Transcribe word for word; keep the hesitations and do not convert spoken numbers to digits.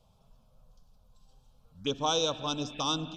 दिफाए अफगानिस्तान की